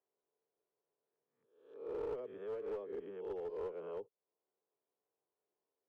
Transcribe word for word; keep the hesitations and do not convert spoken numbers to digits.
Aby nevadilo, keď nebolo otvorené.